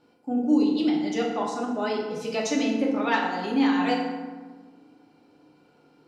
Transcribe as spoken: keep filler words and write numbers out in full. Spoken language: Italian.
con cui i manager possano poi efficacemente provare ad allineare